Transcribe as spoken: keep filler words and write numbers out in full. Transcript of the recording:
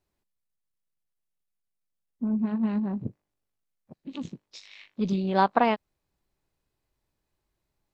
Mhm, mhm, mhm. Jadi lapar ya.